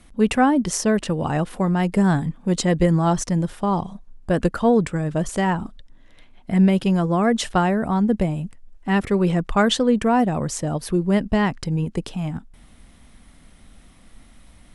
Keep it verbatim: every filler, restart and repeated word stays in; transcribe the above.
We tried to search a while for my gun, which had been lost in the fall, but the cold drove us out, and making a large fire on the bank, after we had partially dried ourselves, we went back to meet the camp.